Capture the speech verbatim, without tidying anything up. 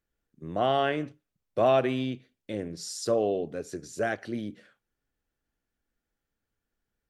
Mind, body, and soul. That's exactly